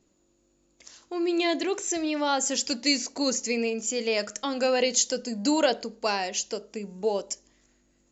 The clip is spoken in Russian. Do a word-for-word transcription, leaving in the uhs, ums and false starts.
У меня друг сомневался, что ты искусственный интеллект. Он говорит, что ты дура тупая, что ты бот.